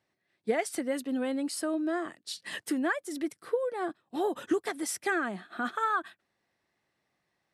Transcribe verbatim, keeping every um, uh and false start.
Yesterday has been raining so much. Tonight is a bit cooler. Oh, look at the sky. Ha ha.